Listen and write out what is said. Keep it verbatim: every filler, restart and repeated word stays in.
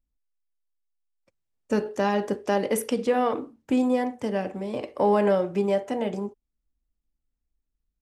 Total, total. Es que yo vine a enterarme, o bueno, vine a tener